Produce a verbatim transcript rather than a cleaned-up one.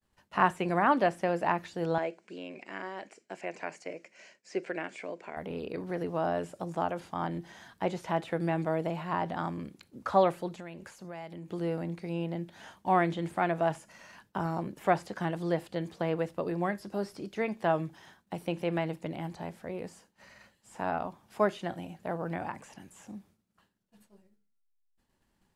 passing around us. So it was actually like being at a fantastic supernatural party. It really was a lot of fun. I just had to remember they had um, colorful drinks, red and blue and green and orange in front of us um, for us to kind of lift and play with, but we weren't supposed to drink them. I think they might have been antifreeze. So fortunately, there were no accidents.